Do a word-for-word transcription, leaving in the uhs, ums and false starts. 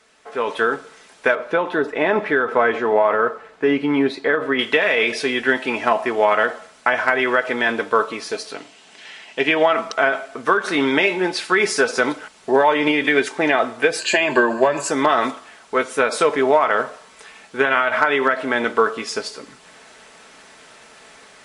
filter that filters and purifies your water that you can use every day so you're drinking healthy water, I highly recommend the Berkey system. If you want a virtually maintenance-free system where all you need to do is clean out this chamber once a month with uh, soapy water, then I'd highly recommend the Berkey system.